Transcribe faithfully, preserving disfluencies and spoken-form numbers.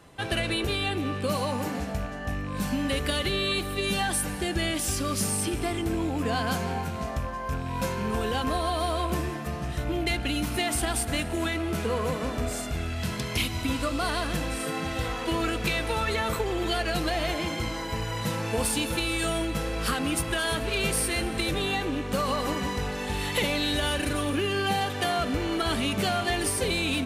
Atrevimiento de caricias, de besos y ternura, no el amor de princesas de cuentos. Te pido más porque voy a jugarme posición, amistad y sentimiento en la ruleta mágica del cine.